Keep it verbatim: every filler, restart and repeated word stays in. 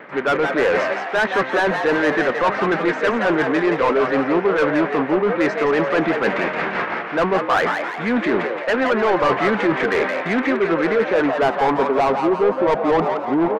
with other players. Clash of Clans generated approximately seven hundred million dollars in global revenue from Google Play Store in twenty twenty. Number five. YouTube. Everyone know about YouTube today. YouTube is a video sharing platform that allows users to upload, view,